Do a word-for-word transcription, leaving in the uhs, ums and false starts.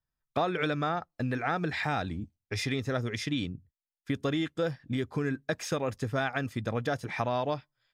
قال العلماء أن العام الحالي عشرين ثلاثة وعشرين في طريقه ليكون الأكثر ارتفاعا في درجات الحرارة